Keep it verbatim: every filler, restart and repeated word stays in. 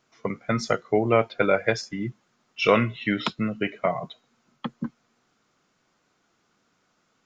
Von Pensacola, Tallahassee, John Huston Ricard.